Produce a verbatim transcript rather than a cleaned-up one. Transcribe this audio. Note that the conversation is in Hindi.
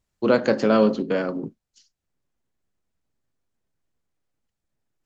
पूरा कचड़ा हो चुका है अब वो।